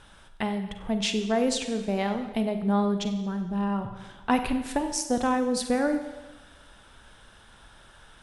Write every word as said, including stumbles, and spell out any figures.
And when she raised her veil in acknowledging my bow, I confess that I was very